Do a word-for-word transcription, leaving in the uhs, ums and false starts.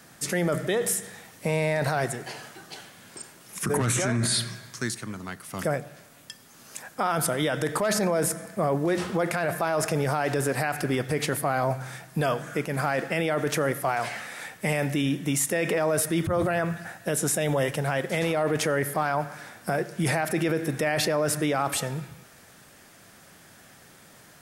stream of bits and hides it. For there questions, please come to the microphone. Go ahead. Uh, I'm sorry, yeah, the question was uh, what, what kind of files can you hide? Does it have to be a picture file? No, it can hide any arbitrary file. And the, the Steg L S B program, that's the same way. It can hide any arbitrary file. Uh, you have to give it the dash L S B option.